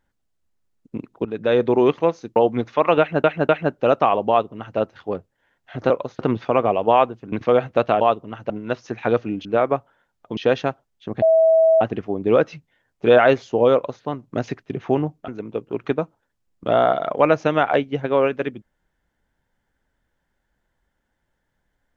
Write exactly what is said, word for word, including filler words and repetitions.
كل ده دوره يخلص يبقى بنتفرج احنا ده احنا ده احنا الثلاثه على بعض، كنا احنا ثلاثه اخوات. احنا تلاتة اصلا بنتفرج على بعض في بنتفرج احنا الثلاثه على بعض، كنا احنا نفس الحاجه في اللعبه او الشاشه، عشان ما كانش معانا تليفون. دلوقتي تلاقي عيل صغير اصلا ماسك تليفونه زي ما انت بتقول كده، ما- ولا سامع اي حاجه ولا داري